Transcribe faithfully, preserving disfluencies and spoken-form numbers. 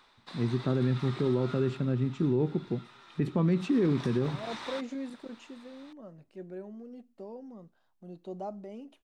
Resultado mesmo porque o LoL tá deixando a gente louco, pô. Principalmente eu, entendeu? Olha o prejuízo que eu tive aí, mano. Quebrei um monitor, mano. Monitor da Bank,